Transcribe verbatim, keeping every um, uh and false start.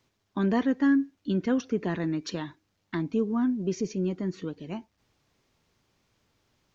Ondarretan Intxaustitarren etxea, Antiguan bizi zineten zuek ere.